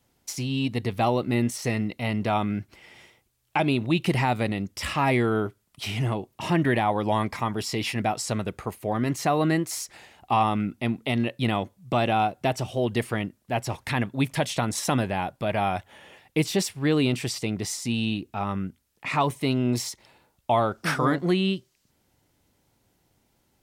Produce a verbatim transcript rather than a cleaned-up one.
see the developments and, and, um, I mean, we could have an entire, you know, hundred hour long conversation about some of the performance elements. Um, and, and, you know, but, uh, that's a whole different, that's a kind of, we've touched on some of that, but, uh, it's just really interesting to see, um, how things are currently